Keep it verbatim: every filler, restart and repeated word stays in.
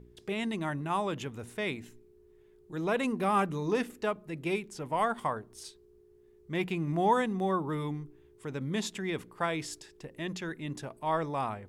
expanding our knowledge of the faith, we're letting God lift up the gates of our hearts, making more and more room for the mystery of Christ to enter into our lives.